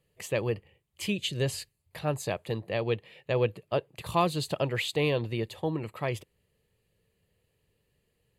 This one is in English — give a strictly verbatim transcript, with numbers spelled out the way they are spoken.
that would teach this concept and that would that would uh, cause us to understand the atonement of Christ.